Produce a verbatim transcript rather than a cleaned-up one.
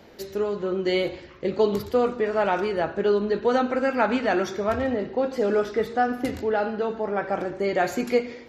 donde el conductor pierda la vida, pero donde puedan perder la vida los que van en el coche o los que están circulando por la carretera. Así que